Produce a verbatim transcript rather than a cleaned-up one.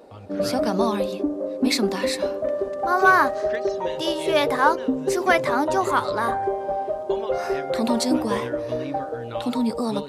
小感冒而已，没什么大事。妈妈，低血糖，吃块糖就好了。彤彤真乖。彤彤，你饿了